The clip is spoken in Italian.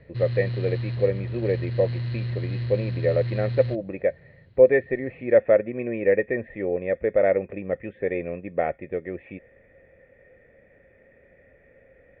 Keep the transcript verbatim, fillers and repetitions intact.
a attento delle piccole misure e dei pochi spiccioli disponibili alla finanza pubblica, potesse riuscire a far diminuire le tensioni e a preparare un clima più sereno a un dibattito che uscì